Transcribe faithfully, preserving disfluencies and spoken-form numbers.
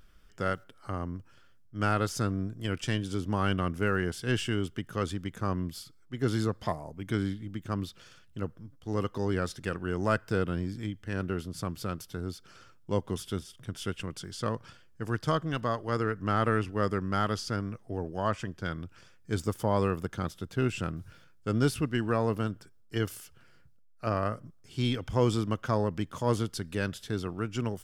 that um, Madison, you know, changes his mind on various issues because he becomes, because he's a pol, because he, he becomes, you know, political. He has to get reelected, and he, he panders in some sense to his local st- constituency. So if we're talking about whether it matters whether Madison or Washington is the father of the Constitution, then this would be relevant if uh, he opposes McCulloch because it's against his original